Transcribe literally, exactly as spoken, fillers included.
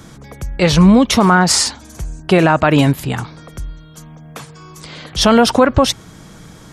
es mucho más que la apariencia. Son los cuerpos